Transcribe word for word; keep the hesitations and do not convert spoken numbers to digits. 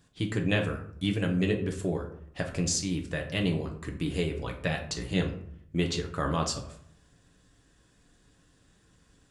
He could never, even a minute before, have conceived that anyone could behave like that to him, Mitya Karamazov.